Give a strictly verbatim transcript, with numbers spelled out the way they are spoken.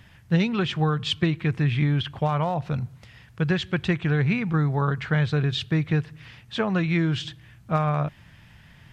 The English word speaketh is used quite often, but this particular Hebrew word translated speaketh is only used uh,